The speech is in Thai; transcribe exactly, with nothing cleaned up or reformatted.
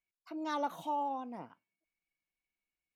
ทำงานละครน่ะ